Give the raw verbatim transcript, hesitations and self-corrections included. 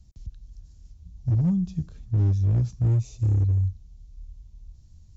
лунтик неизвестные серии